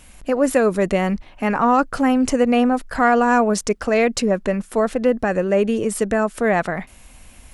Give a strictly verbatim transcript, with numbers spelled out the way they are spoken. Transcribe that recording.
It was over then, and all claim to the name of Carlyle was declared to have been forfeited by the Lady Isabel forever.